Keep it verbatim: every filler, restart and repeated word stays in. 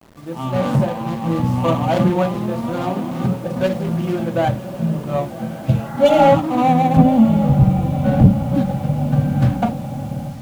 This next segment is for everyone in this room, especially for you in the back. So. Yeah.